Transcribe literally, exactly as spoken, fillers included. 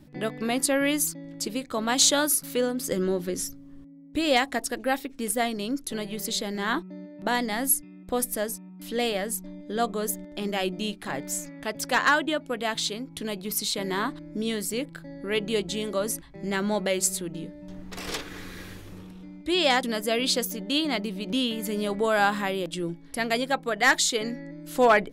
documentaries, T V commercials, films and movies. Pia katika graphic designing tunajihusisha na banners, posters, flyers, logos and I D cards. Katika audio production tunajihusisha na music, radio jingles na mobile studio. Pia tunazalisha C D na D V D zenye ubora wa hali ya juu. Tanganyika Production, forward